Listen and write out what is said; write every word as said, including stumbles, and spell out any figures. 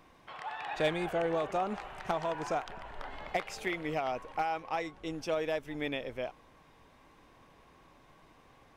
Jamie, very well done. How hard was that? Extremely hard. Um, I enjoyed every minute of it.